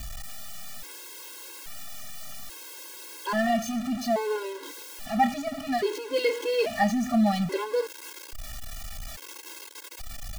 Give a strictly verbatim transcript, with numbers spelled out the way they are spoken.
Ah, sí he escuchado. Aparte siempre lo difícil es que haces como en troncos